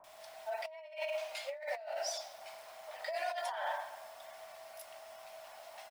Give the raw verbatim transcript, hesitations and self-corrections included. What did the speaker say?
Okay, here it goes. Hakuna Matata.